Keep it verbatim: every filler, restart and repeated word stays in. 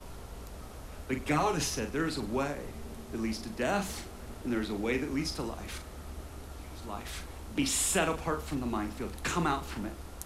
But God has said there is a way that leads to death, and there is a way that leads to life. Life. Be set apart from the minefield. Come out from it.